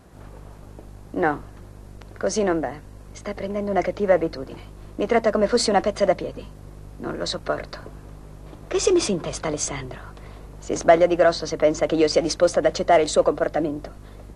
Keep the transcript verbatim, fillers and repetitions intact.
No, così non va. Sta prendendo una cattiva abitudine. Mi tratta come fossi una pezza da piedi. Non lo sopporto. Che si è messo in testa, Alessandro? Si sbaglia di grosso se pensa che io sia disposta ad accettare il suo comportamento.